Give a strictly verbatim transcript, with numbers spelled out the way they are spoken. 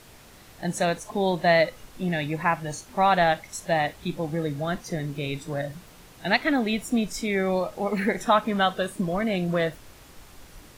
And so it's cool that, you know, you have this product that people really want to engage with. And that kind of leads me to what we were talking about this morning with